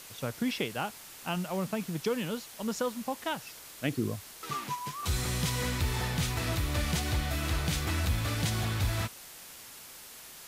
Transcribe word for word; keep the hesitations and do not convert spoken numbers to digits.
So I appreciate that. And I want to thank you for joining us on the Salesman Podcast. Thank you, Will.